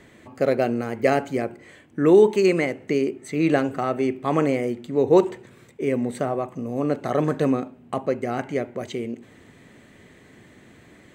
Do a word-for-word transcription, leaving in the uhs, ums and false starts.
කරගන්නා ජාතියක් ලෝකයේම ඇත්තේ ශ්‍රී ලංකාවේ පමණයි කිවහොත් එය මුසාවක් නොවන තරමටම අප ජාතියක් වශයෙන්